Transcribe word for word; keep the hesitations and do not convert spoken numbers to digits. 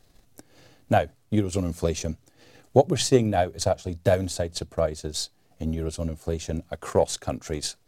Now, Eurozone inflation. What we're seeing now is actually downside surprises in Eurozone inflation across countries.